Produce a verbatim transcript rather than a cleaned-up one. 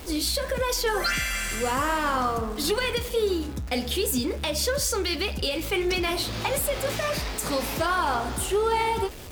Du chocolat chaud. Waouh. Jouet de fille. Elle cuisine, elle change son bébé et elle fait le ménage. Elle sait tout faire. Trop fort. Jouet de